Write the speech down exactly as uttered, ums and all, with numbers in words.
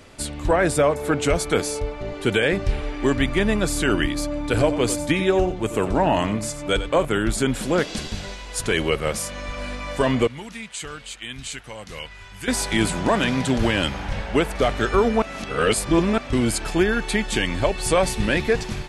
cries out for justice. Today, we're beginning a series to help us deal with the wrongs that others inflict. Stay with us. From the Moody Church in Chicago, this is Running to Win with Doctor Erwin, whose clear teaching helps us make it